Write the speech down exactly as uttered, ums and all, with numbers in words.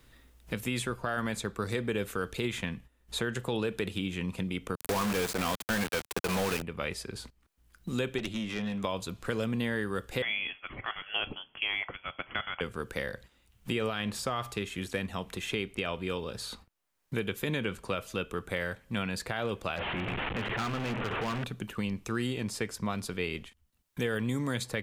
If these requirements are prohibitive for a patient, surgical lip adhesion can be performed as an alternative to the molding devices. Lip adhesion involves a preliminary repair of repair. The aligned soft tissues then help to shape the alveolus. The definitive cleft lip repair, known as chyloplasty, is commonly performed between three and six months of age. There are numerous techniques